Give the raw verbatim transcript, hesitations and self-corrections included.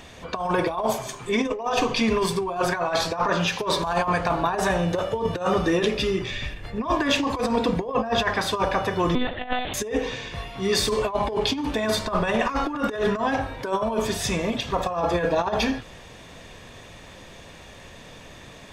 Então, legal. E lógico que nos duelos galácticos dá pra gente cosmar e aumentar mais ainda o dano dele, que não deixa uma coisa muito boa, né? Já que a sua categoria é C. Isso é um pouquinho tenso também. A cura dele não é tão eficiente, pra falar a verdade.